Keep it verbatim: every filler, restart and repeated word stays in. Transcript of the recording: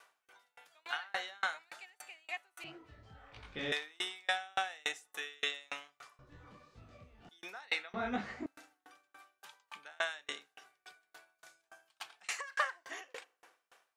Ah, ya. ¿Cómo quieres que diga tu sí? Que diga, este... Inari, no, mano. Dari.